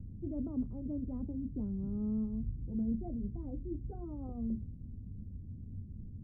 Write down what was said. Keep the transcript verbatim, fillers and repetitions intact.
记得帮我们按赞加分享哦。我们这礼拜是送